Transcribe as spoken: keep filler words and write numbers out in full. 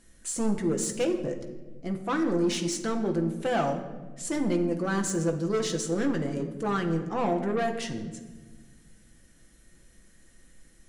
seemed to escape it, and finally she stumbled and fell, sending the glasses of delicious lemonade flying in all directions.